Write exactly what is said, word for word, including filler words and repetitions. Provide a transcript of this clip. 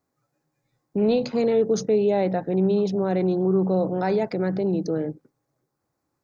Nik genero ikuspegia eta feminismoaren inguruko gaiak ematen nituen.